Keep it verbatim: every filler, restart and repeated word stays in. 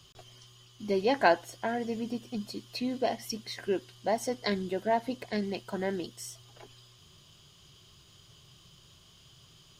The Yakuts are divided into two basic groups based on geography and economics.